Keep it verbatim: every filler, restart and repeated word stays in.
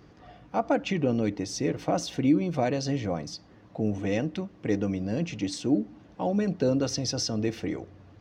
A partir do anoitecer, faz frio em várias regiões, com o vento predominante de sul, aumentando a sensação de frio.